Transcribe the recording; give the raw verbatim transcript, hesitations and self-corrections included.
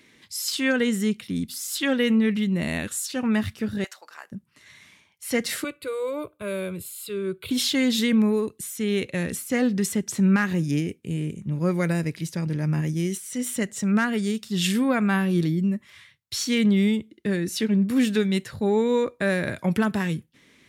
sur les éclipses, sur les nœuds lunaires, sur Mercure rétrograde. Cette photo, euh, ce cliché Gémeaux, c'est euh, celle de cette mariée, et nous revoilà avec l'histoire de la mariée, c'est cette mariée qui joue à Marilyn, pieds nus, euh, sur une bouche de métro, euh, en plein Paris.